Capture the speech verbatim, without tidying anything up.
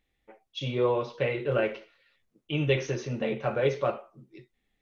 geospace, like indexes in database, but it,